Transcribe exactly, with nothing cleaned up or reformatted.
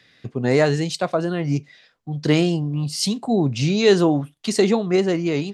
né? E às vezes a gente tá fazendo ali um trem em cinco dias, ou que seja um mês ali aí,